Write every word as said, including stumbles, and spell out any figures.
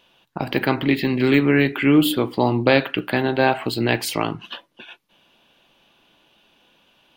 After completing delivery, crews were flown back to Canada for the next run.